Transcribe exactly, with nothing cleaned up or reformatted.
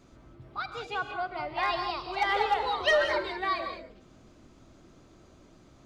What is your problem? We are here. We are here. You are the right.